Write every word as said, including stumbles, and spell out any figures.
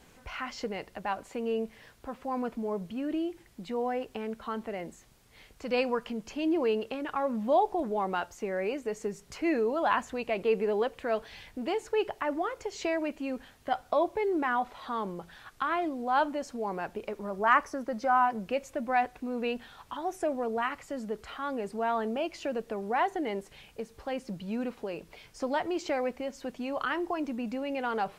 passionate about singing perform with more beauty, joy, and confidence. Today we're continuing in our vocal warm-up series. This is two. Last week I gave you the lip trill. This week I want to share with you the open mouth hum. I love this warm-up. It relaxes the jaw, gets the breath moving, also relaxes the tongue as well, and makes sure that the resonance is placed beautifully. So let me share with this with you. I'm going to be doing it on a